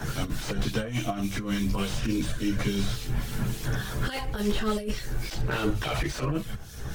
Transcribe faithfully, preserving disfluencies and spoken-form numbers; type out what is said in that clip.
Um, so today I'm joined by student speakers. Hi, I'm Charlie. Um, Patrick Sullivan.